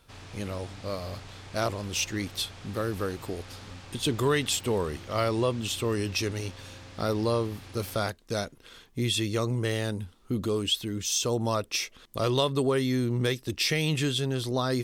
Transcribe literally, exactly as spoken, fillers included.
you know, uh, out on the streets. Very, very cool. It's a great story. I love the story of Jimmy. I love the fact that he's a young man who goes through so much. I love the way you make the changes in his life.